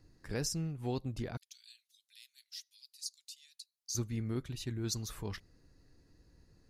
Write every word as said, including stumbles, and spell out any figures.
Kongressen wurden die aktuellen Probleme im Sport diskutiert sowie mögliche Lösungsvorschläge.